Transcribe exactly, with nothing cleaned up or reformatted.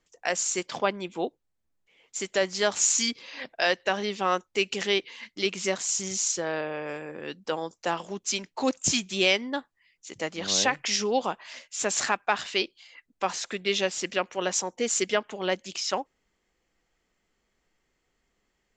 à ces trois niveaux. C'est-à-dire si euh, tu arrives à intégrer l'exercice euh, dans ta routine quotidienne, c'est-à-dire Ouais. chaque jour, ça sera parfait parce que déjà c'est bien pour la santé, c'est bien pour l'addiction.